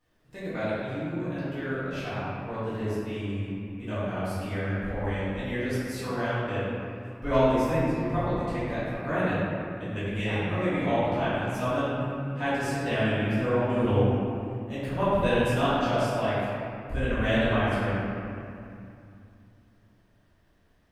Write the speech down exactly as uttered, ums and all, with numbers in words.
Think about it. You enter a shop, or that is the, you know, about skier emporium, and you're just surrounded by all these things, and you probably take that for granted in the beginning, or maybe all the time, that someone had to sit down and use their own noodle and come up with it. It's not just like put in a randomizer and